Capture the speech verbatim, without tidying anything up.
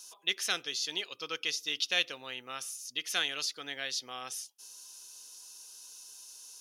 リクさんと一緒にお届けしていきたいと思います。リクさん、よろしくお願いします。